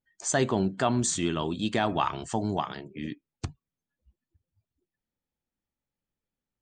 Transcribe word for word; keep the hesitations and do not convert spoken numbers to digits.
西貢金樹路依家橫風橫雨。